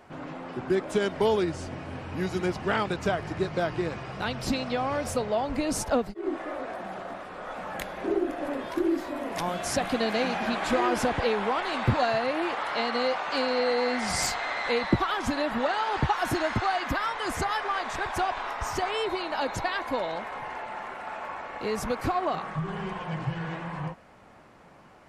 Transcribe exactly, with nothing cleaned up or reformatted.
The Big Ten bullies using this ground attack to get back in. nineteen yards, the longest of. On second and eight, he draws up a running play, and it is a positive, well, positive play down the sideline, tripped up, saving a tackle is McCullough.